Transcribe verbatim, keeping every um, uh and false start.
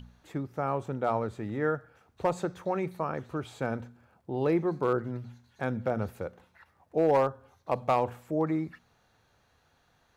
two thousand dollars a year, plus a twenty-five percent labor burden and benefit, or about forty